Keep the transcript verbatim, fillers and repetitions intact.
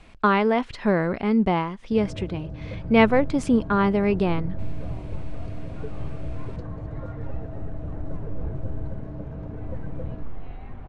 I left her and Beth yesterday, never to see either again.